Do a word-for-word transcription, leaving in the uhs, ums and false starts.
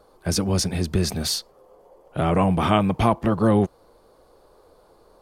as it wasn't his business. "Out on behind the poplar grove."